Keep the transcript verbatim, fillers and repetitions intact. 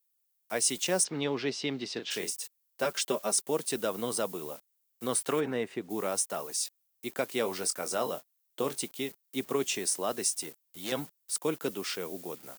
А сейчас мне уже семьдесят шесть, так что о спорте давно забыла. Но стройная фигура осталась. И, как я уже сказала, тортики и прочие сладости ем сколько душе угодно.